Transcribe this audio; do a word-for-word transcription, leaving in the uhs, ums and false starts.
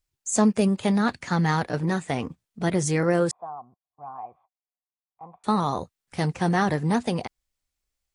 Something cannot come out of nothing, but a zero sum, rise and fall, can come out of nothing.